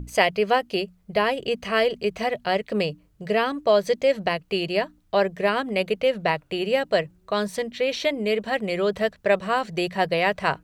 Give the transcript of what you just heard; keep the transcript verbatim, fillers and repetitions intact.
Sativa के diethyl ether अर्क में ग्राम पॉजिटिव बैक्टीरिया और ग्राम नेगेटिव बैक्टीरिया पर कॉन्सन्ट्रेशन निर्भर निरोधक प्रभाव देखा गया था।